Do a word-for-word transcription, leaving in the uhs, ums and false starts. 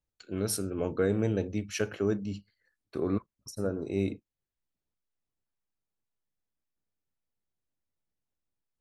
الناس اللي موجودين منك دي بشكل ودي، تقول لهم مثلا ايه.